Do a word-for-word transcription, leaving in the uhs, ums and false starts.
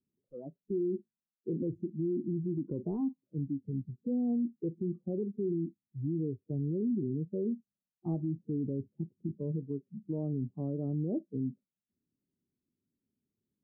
correctly. It makes it really easy to go back and do things again. It's incredibly user-friendly, the interface. Obviously, those tech people have worked long and hard on this, and